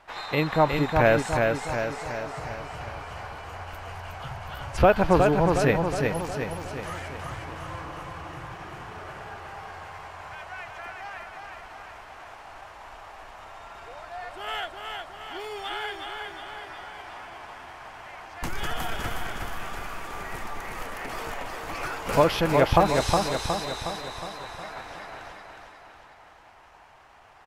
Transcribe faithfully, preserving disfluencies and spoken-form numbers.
Incomplete Pass, Pass, Pass, Pass, Pass. Zweiter Versuch und zehn. Vollständiger Pass, Pass, Pass, Pass.